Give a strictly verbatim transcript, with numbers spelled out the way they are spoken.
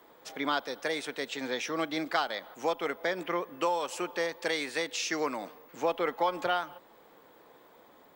Exprimate trei sute cincizeci și unu, din care voturi pentru două sute treizeci și unu, voturi contra